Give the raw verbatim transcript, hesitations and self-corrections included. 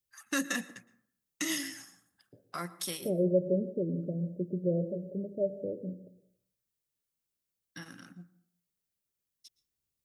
Ok. É, eu já pensei, então, se quiser, pode começar a pergunta. Ah.